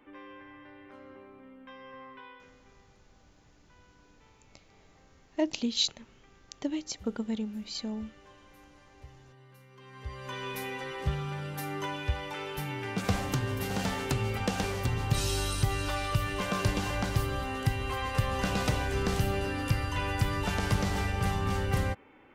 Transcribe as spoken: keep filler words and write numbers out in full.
Отлично. Давайте поговорим о веселом.